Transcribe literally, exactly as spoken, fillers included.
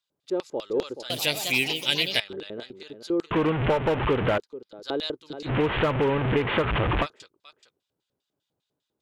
Follow करतांच्या feed आणि टाइमलाइनाचेर चड करून पॉपअप करतात जाल्यार तुमची पोस्टां पळोवन प्रेक्षक थकपाक शकतात.